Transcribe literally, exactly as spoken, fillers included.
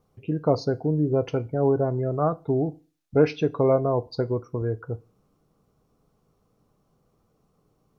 Kilka sekund i zaczerniały ramiona, tu wreszcie kolana obcego człowieka.